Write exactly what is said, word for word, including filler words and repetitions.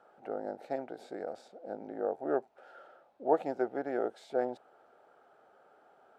Dorian came to see us in New York. We were working at the Video Exchange.